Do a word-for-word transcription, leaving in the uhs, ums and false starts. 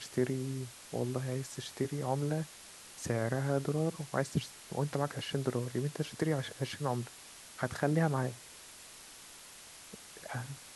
تشتري، والله عايز تشتري عملة سعرها دولار وعايز تشتري وانت معاك عشرين دولار، يبقى انت تشتري عش- عشرين عملة، هتخليها معاك.